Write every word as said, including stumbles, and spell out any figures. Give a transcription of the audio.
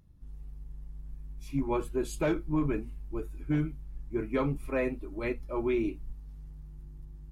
She was the stout woman with whom your young friend went away.